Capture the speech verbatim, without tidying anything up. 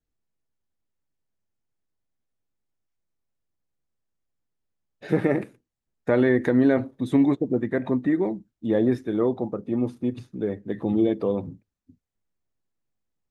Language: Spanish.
Sale, Camila, pues un gusto platicar contigo y ahí este, luego compartimos tips de, de comida y todo.